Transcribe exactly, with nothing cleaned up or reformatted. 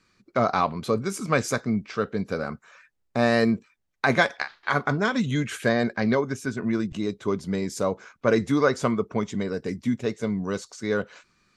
uh, album. So this is my second trip into them. And I got, I'm not a huge fan. I know this isn't really geared towards me, so, but I do like some of the points you made, that they do take some risks here.